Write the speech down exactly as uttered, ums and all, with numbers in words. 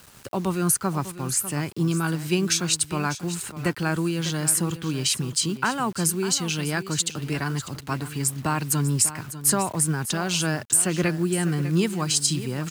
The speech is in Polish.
obowiązkowa w Polsce i niemal większość Polaków deklaruje, że sortuje śmieci, ale okazuje się, że jakość odbieranych odpadów jest bardzo niska, co oznacza, że segregujemy niewłaściwie